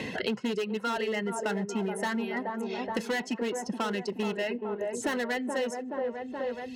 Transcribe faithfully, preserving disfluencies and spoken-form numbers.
including Nivali Leonard's Valentina Zania, the Ferretti Group's Stefano De Vivo, San Lorenzo's